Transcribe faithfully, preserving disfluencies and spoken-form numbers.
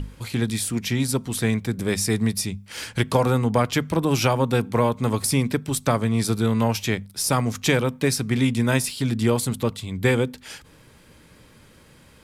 хиляди случаи за последните две седмици. Рекорден обаче продължава да е броят на ваксините, поставени за денонощие. Само вчера те са били единайсет хиляди осемстотин и девет,